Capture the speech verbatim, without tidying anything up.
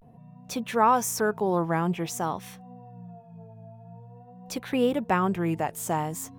To draw a circle around yourself. To create a boundary that says,